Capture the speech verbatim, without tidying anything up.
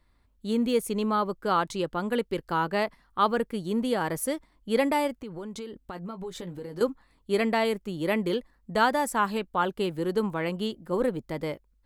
இந்திய சினிமாவுக்கு ஆற்றிய பங்களிப்பிற்காக அவருக்கு இந்திய அரசு இரண்டாயிரத்தி ஒன்றில் பத்ம பூஷன் விருதும், இரண்டாயிரத்தி இரண்டில் தாதாசாகேப் பால்கே விருதும் வழங்கி கௌரவித்தது.